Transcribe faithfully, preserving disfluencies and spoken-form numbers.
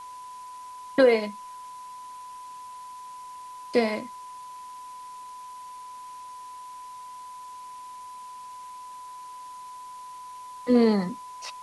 对。对。嗯。